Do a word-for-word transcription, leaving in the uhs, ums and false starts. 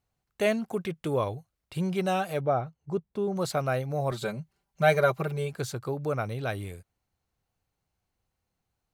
तेनकुटिट्टुआव धींगिना एबा गुट्टू मोसानाय महरजों नायग्राफोरनि गोसोखौ बोनानै लायो।